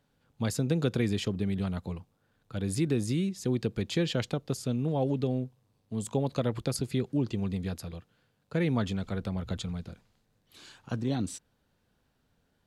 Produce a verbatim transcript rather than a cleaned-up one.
Mai sunt încă treizeci și opt de milioane acolo, care zi de zi se uită pe cer și așteaptă să nu audă un, un zgomot care ar putea să fie ultimul din viața lor. Care e imaginea care te-a marcat cel mai tare? Adrian,